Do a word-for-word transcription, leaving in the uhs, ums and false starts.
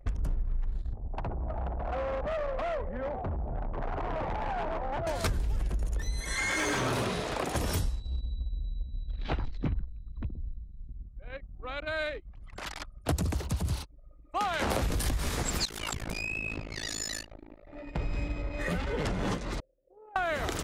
Fire!